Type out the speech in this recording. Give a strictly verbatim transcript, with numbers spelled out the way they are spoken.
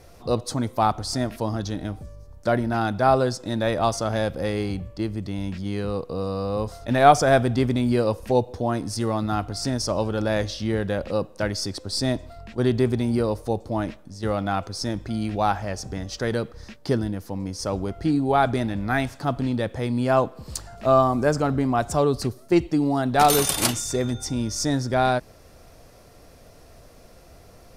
up twenty-five percent for one hundred thirty-nine dollars, and they also have a dividend yield of and they also have a dividend yield of four point zero nine percent. So over the last year, they're up thirty-six percent with a dividend yield of four point zero nine percent. P E Y has been straight up killing it for me. So with P E Y being the ninth company that paid me out, um, that's gonna bring my total to fifty-one dollars and seventeen cents, guys.